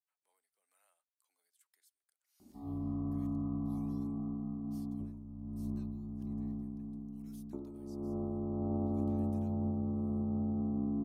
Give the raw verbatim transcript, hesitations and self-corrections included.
먹으니까 얼마나 건강에도 좋겠습니까? 그 무는 저는 쓰다고 흔히들 얘기했는데 어렸을 때부터 맛있었어요. 누가 달더라고요.